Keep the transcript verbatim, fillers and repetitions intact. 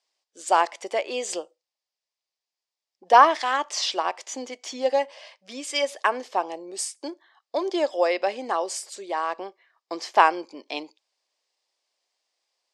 sagte der Esel. Da ratschlagten die Tiere, wie sie es anfangen müssten, um die Räuber hinauszujagen, und fanden endlich